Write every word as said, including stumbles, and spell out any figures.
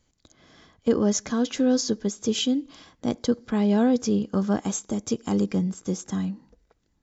It was cultural superstition that took priority over aesthetic elegance this time.